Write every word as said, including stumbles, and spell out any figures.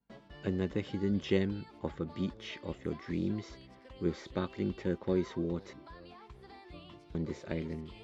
Another hidden gem of a beach of your dreams with sparkling turquoise water on this island.